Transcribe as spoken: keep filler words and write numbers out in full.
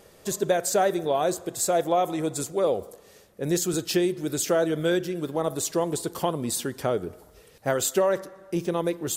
just about saving lives, but to save livelihoods as well. And this was achieved with Australia emerging with one of the strongest economies through COVID. Our historic economic response